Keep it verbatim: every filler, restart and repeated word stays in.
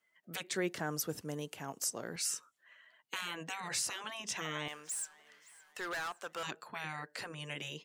victory comes with many counselors. And there are so many times throughout the book where community